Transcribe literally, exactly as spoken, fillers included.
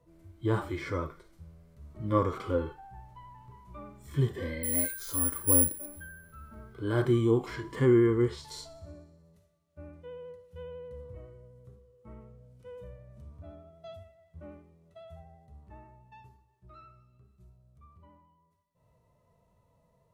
Yaffy shrugged. Not a clue. Flippin' X I'd win. Bloody Yorkshire Terrierists.